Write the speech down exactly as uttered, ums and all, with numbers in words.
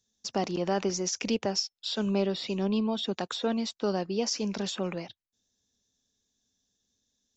Las variedades descritas son meros sinónimos o taxones todavía sin resolver.